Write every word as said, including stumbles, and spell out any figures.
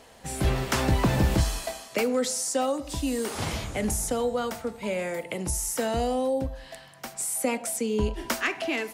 They were so cute and so well prepared and so sexy. I can't